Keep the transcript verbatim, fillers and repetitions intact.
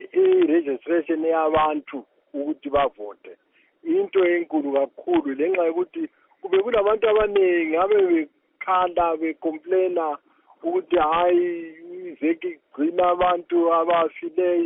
i-registration yabantu ukuthi bavote into enkulu kakhulu lenxa yokuthi kube kunabantu abaningi abe bekhala becomplaina ukuthi hayi izeki gcina abantu abafileyo